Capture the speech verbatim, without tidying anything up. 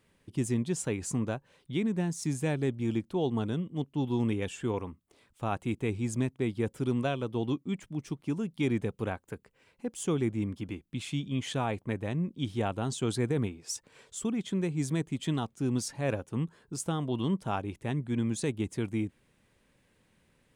sekizinci sayısında yeniden sizlerle birlikte olmanın mutluluğunu yaşıyorum. Fatih'te hizmet ve yatırımlarla dolu üç buçuk yılı geride bıraktık. Hep söylediğim gibi bir şey inşa etmeden ihyadan söz edemeyiz. Sur içinde hizmet için attığımız her adım İstanbul'un tarihten günümüze getirdiği